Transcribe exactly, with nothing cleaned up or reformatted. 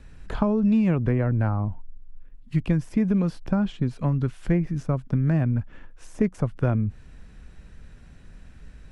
How near they are now! You can see the moustaches on the faces of the men, six of them.